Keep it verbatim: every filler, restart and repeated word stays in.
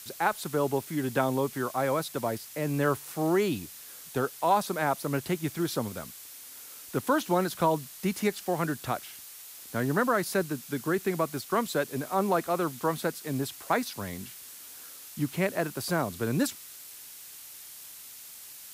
There's apps available for you to download for your iOS device, and they're free. They're awesome apps. I'm going to take you through some of them. The first one is called D T X four hundred Touch. Now, you remember I said that the great thing about this drum set, and unlike other drum sets in this price range, you can't edit the sounds. But in this